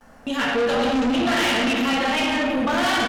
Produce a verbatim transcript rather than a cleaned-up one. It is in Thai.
พี่หัดคุยกับมันอยู่ที่ไหนมีใครจะให้เงินกูบ้าง